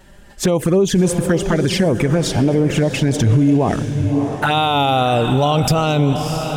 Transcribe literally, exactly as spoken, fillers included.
So for those who missed the first part of the show, give us another introduction as to who you are. Uh, long time